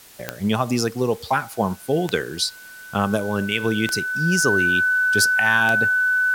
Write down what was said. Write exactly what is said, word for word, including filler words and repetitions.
there. And you'll have these like little platform folders um, that will enable you to easily just add